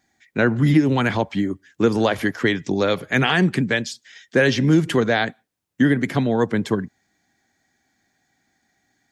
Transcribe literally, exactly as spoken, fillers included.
And I really want to help you live the life you're created to live. And I'm convinced that as you move toward that, you're going to become more open toward